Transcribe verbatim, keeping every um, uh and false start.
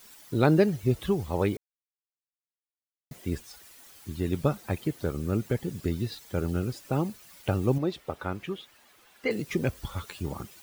لندن ہیتھرو ہوٲیی تِژھ ییٚلہِ بہٕ اکہِ ٹرمینل پٮ۪ٹھٕ بییِس ٹرمینلس تام ٹنلو مٔنٛزۍ پکان چھُس تیٚلہِ چھُ مےٚ پھکھ یِوان۔